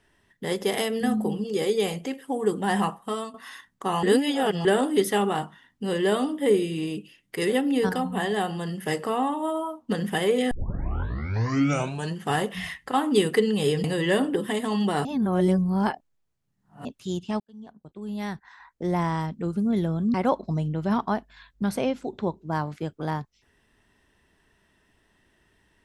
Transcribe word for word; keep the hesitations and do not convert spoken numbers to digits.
để trẻ em Ừ. nó cũng dễ dàng tiếp thu được bài học hơn. Còn nếu như là lớn thì sao bà? Người lớn thì kiểu giống như Ờ. có phải là mình phải có mình phải là mình phải có nhiều kinh nghiệm người lớn được hay không bà? Thế nói liền ạ. Thì theo kinh nghiệm của tôi nha, là đối với người lớn, thái độ của mình đối với họ ấy nó sẽ phụ thuộc vào việc là